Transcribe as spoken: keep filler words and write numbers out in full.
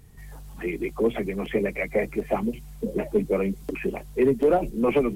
de, de cosas que no sea la que acá expresamos respecto a la institucional. Electoral, nosotros